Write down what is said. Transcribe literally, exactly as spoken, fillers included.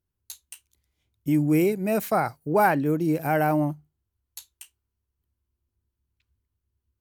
Ìwé mẹ́fà wà lórí ara wọn.